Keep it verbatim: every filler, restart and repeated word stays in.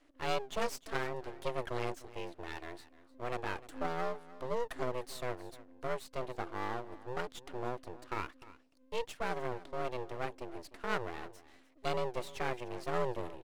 I had just time to give a glance at these matters when about twelve blue-coated servants burst into the hall with much tumult and talk, each rather employed in directing his comrades than in discharging his own duties.